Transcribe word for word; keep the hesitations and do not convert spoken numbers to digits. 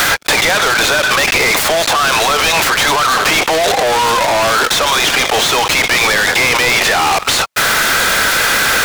together, does that make a full-time living for two hundred people, or are some of these people still keeping their game A jobs?